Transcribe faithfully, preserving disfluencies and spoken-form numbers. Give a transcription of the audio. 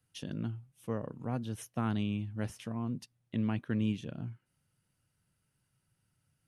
for a Rajasthani restaurant in Micronesia.